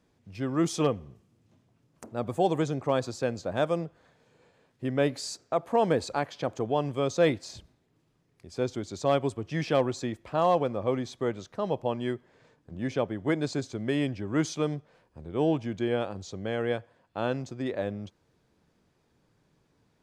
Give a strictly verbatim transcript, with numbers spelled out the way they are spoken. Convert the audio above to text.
Jerusalem. Now, before the risen Christ ascends to heaven, he makes a promise. Acts chapter one, verse eight. He says to his disciples, "But you shall receive power when the Holy Spirit has come upon you, and you shall be witnesses to me in Jerusalem and in all Judea and Samaria and to the end